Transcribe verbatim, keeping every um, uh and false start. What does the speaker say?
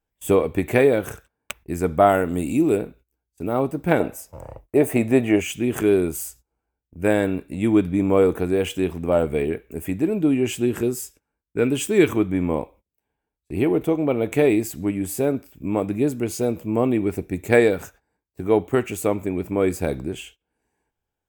So a pikeach is a bar me'ila. So now it depends. If he did your shlichus, then you would be moil because you're shlich l'dvar aveir. If he didn't do your shlichus, then the shlich would be moil. So here we're talking about a case where you sent, the gizber sent money with a pikeach to go purchase something with mois hegdish.